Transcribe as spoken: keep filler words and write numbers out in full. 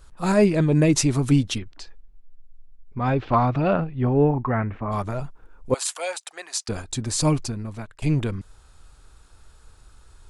I am a native of Egypt. My father, your grandfather, was first minister to the Sultan of that kingdom.